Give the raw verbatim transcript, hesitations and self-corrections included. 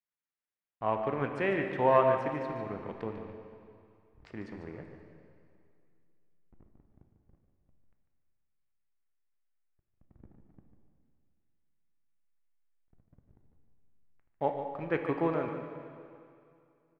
아, 그러면 제일 좋아하는 시리즈물은 어떤 시리즈물이에요? 어, 근데 그거는